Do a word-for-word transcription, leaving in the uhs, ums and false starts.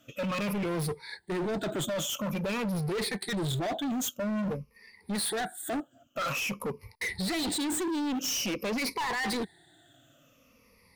É maravilhoso. Pergunta para os nossos convidados, deixa que eles voltem e respondam. Isso é fantástico. Gente, é o seguinte, para a gente parar de